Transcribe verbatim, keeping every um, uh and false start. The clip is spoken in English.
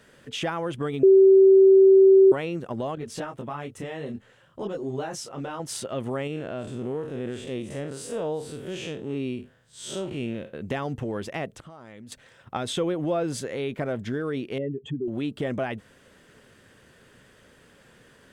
Showers bringing rain along it south of I ten and a little bit less amounts of rain. Uh, still sufficiently downpours at times. Uh, so it was a kind of dreary end to the weekend, but I